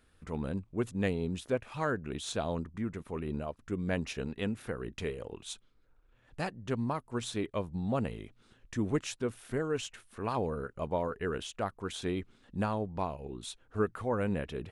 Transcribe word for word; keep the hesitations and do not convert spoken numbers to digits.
gentlemen with names that hardly sound beautiful enough to mention in fairy tales. That democracy of money to which the fairest flower of our aristocracy now bows her coroneted